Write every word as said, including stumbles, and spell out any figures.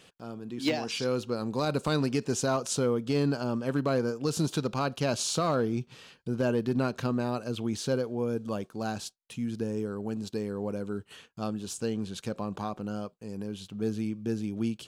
um, and do some yes. more shows, but I'm glad to finally get this out. So again, um, everybody that listens to the podcast, sorry that it did not come out as we said it would, like last Tuesday or Wednesday or whatever. Um, just things just kept on popping up, and it was just a busy, busy week.